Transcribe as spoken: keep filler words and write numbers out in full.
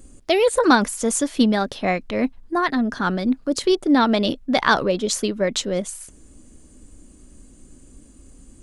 There is amongst us a female character, not uncommon, which we denominate the outrageously virtuous.